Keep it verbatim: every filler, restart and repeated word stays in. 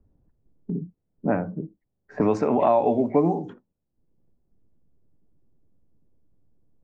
É, se você, quando,